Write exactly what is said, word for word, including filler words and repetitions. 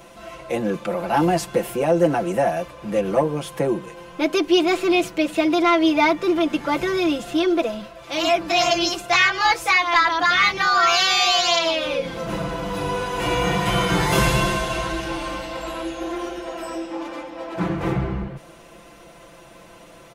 en el programa especial de Navidad de Logos T V. No te pierdas el especial de Navidad del veinticuatro de diciembre. ¡Entrevistamos a Papá Noel!